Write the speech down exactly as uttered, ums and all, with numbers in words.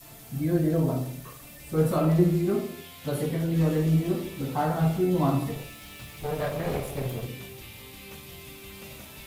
zero zero one. So it's already zero. The second is already zero. The third has to be one set. So that means extension.